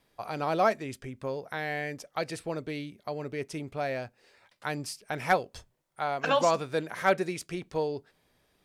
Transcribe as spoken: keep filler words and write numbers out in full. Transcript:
and I like these people, and I just want to be I want to be a team player and and help um, and also, rather than how do these people